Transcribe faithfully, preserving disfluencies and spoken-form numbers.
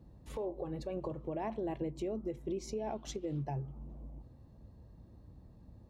Fou quan es va incorporar la regió de Frísia Occidental.